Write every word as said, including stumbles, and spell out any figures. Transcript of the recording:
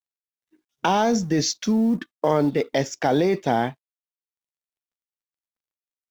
As they stood on the escalator,